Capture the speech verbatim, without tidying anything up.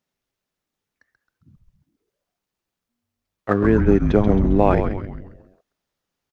I really don't like